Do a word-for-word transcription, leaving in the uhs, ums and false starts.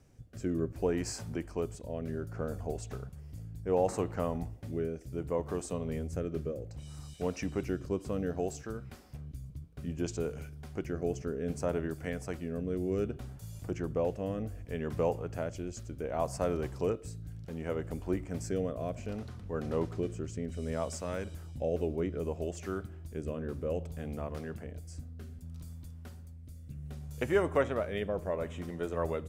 to replace the clips on your current holster. It will also come with the Velcro sewn on the inside of the belt. Once you put your clips on your holster, you just uh, put your holster inside of your pants like you normally would, put your belt on, and your belt attaches to the outside of the clips, and you have a complete concealment option where no clips are seen from the outside. All the weight of the holster is on your belt and not on your pants. If you have a question about any of our products, you can visit our website.